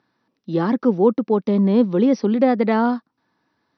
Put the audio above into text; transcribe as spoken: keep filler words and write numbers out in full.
யாருக்கு ஓட்டு போட்டேன்னு வெளிய சொல்லிடாதடா.